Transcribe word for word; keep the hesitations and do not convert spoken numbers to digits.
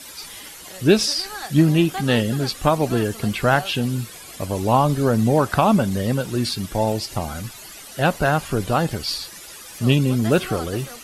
This unique name is probably a contraction of a longer and more common name, at least in Paul's time, Epaphroditus, meaning literally